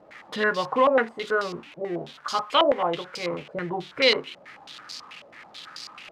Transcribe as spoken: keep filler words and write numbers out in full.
대박. 그러면 지금 뭐 가짜로 막 이렇게 그냥 높게